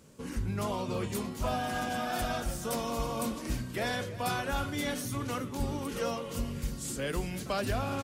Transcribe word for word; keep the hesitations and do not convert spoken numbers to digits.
No doy un paso, que para mí es un orgullo ser un payaso.